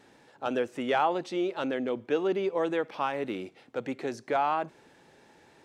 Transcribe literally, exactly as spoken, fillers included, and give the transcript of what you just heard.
on their theology, on their nobility, or their piety, but because God